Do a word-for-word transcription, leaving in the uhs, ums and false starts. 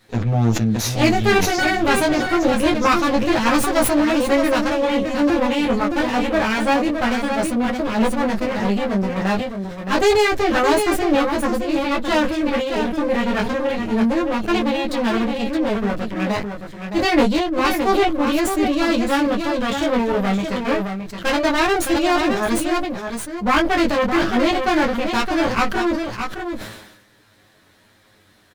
எதிர்க்கட்சிகளின் வசமிற்கும் இட்லிப் மாகாணத்தில் அரசு வசமுள்ள இரண்டு நகரங்களில் இருந்து வெளியேறும் மக்கள் அதிபர் ஆசாதின் படகு வசமிற்கும் அலிபோ நகரில் அருகே வந்துள்ளனர். அதே நேரத்தில் டமாஸ்கஸின் மேற்கு பகுதியில் பேட்ரியார்க்கின் இடையே இருக்கும் இரண்டு நகரங்களில் இருந்து மக்களை வெளியேற்றும் நடவடிக்கைகள் மேற்கொள்ளப்பட்டுள்ளன. இதனிடையே மாஸ்கோவில் கூடிய சிரியா, ஈரான் மற்றும் ரஷ்ய வெளியுறவு அமைச்சர்கள் கடந்த வாரம் சிரியாவின் அரசு வான்படை தரப்பில் அமெரிக்கா நடத்திய தாக்குதல் ஆக்கிரமிப்பு